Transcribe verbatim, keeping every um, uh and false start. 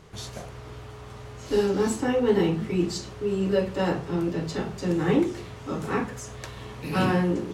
So last time when I preached, we looked at um, the chapter nine of Acts, and